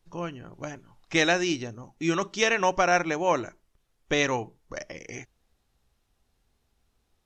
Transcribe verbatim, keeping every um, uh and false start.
Coño, bueno, qué ladilla, ¿no? Y uno quiere no pararle bola, pero... eh,